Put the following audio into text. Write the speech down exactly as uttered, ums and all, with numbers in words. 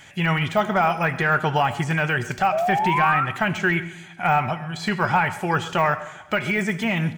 You know, when you talk about like Derek LeBlanc, he's another, he's a top fifty guy in the country, um, super high four star, but he is, again,